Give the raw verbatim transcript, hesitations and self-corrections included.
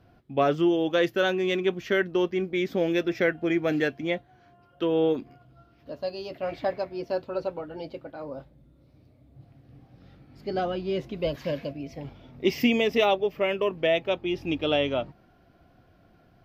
बाजू होगा इस तरह, यानी कि शर्ट दो तीन पीस होंगे तो शर्ट पूरी बन जाती है। तो जैसा कि ये फ्रंट साइड का पीस है, थोड़ा सा बॉर्डर नीचे कटा हुआ है। इसके अलावा ये इसकी बैक साइड का पीस है, इसी में से आपको फ्रंट और बैक का पीस निकल आएगा।